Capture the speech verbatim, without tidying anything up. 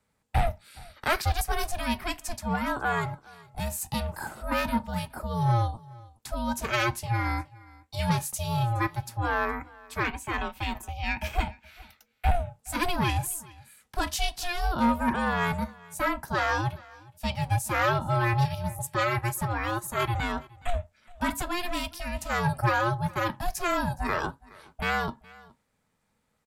I actually just wanted to do a quick tutorial on this incredibly cool tool to add to your U S T repertoire. Trying to sound all fancy here. So anyways, Pochichu over on SoundCloud figured this out, or maybe he was inspired by somewhere else, I don't know. But it's a way to make your Utau growl without Utau growl. Now,